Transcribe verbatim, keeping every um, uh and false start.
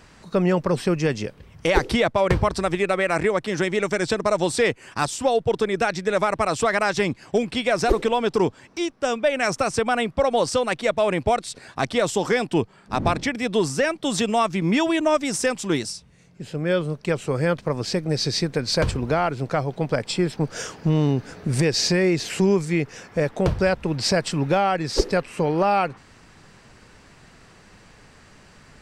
o caminhão para o seu dia a dia. É aqui a Power Imports na Avenida Beira-Rio, aqui em Joinville, oferecendo para você a sua oportunidade de levar para a sua garagem um Kia zero quilômetro. E também nesta semana em promoção na Kia Power Imports, aqui a Sorrento, a partir de duzentos e nove mil e novecentos, Luiz. Isso mesmo, Kia Sorrento, para você que necessita de sete lugares, um carro completíssimo, um V seis, S U V, é, completo de sete lugares, teto solar.